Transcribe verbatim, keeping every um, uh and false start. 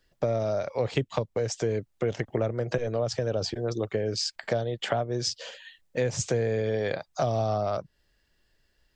pa- o hip hop, este, particularmente de nuevas generaciones, lo que es Kanye, Travis, este, ah,